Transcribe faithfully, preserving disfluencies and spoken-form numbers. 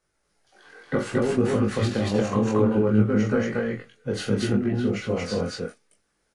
Davor fand sich der Aufkommen über Bürgersteig als Verbindung zur Straße.